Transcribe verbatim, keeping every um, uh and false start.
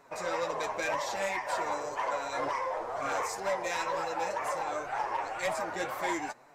to a little bit better shape, she'll um, uh, slim down a little bit, so, and some good food.